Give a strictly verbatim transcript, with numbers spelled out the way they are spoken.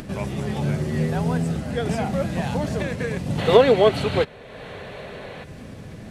That was yeah. Supra? Yeah. Of course it was. There's only one Supra.